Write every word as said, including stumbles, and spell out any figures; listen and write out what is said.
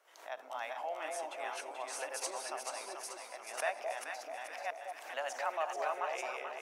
at my home institution was let's do something. And back and let's come up with a